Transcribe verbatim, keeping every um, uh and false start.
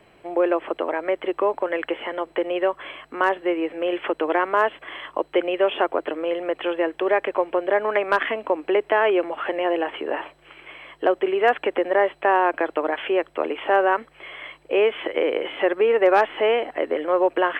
un vuelo fotogramétrico con el que se han obtenido más de diez mil fotogramas obtenidos a cuatro mil metros de altura que compondrán una imagen completa y homogénea de la ciudad. La utilidad que tendrá esta cartografía actualizada es eh, servir de base del nuevo Plan